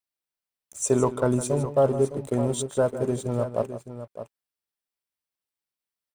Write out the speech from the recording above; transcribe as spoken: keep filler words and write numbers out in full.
Se localiza un par de pequeños cráteres en la parte